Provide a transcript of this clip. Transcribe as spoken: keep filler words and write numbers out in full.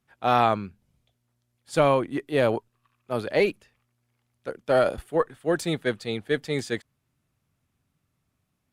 Um, so, yeah, that was eight. Th- th- fourteen, fifteen, fifteen, sixteen.